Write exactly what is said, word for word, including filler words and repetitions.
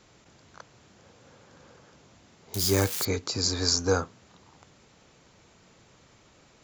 я кэти звезда